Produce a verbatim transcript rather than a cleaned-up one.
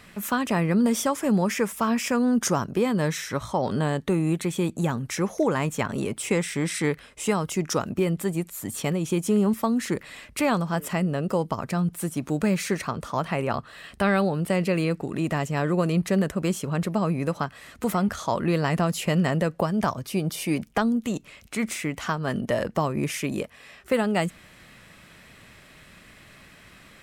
发展人们的消费模式发生转变的时候，那对于这些养殖户来讲也确实是需要去转变自己此前的一些经营方式，这样的话才能够保障自己不被市场淘汰掉。当然我们在这里也鼓励大家，如果您真的特别喜欢吃鲍鱼的话，不妨考虑来到全南的关岛郡去当地支持他们的鲍鱼事业。非常感谢